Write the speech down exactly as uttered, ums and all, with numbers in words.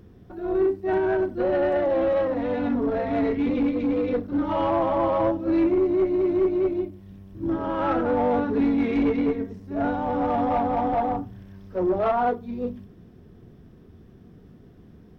Кладіть